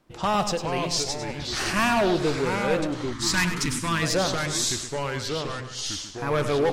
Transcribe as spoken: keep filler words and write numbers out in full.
part at least, how the word sanctifies us. However, what